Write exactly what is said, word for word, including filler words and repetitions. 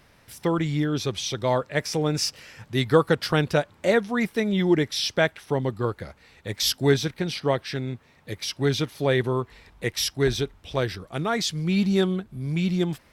thirty years of cigar excellence. The Gurkha Trenta, everything you would expect from a Gurkha. Exquisite construction, exquisite flavor, exquisite pleasure. A nice medium, medium